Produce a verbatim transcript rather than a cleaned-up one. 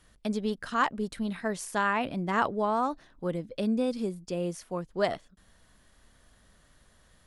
and to be caught between her side and that wall would have ended his days forthwith.